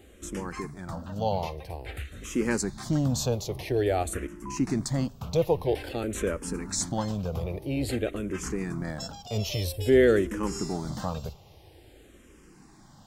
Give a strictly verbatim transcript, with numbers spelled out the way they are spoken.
market in a long time. She has a keen sense of curiosity. She can take difficult concepts and explain them in an easy to understand manner. And she's very comfortable in front of the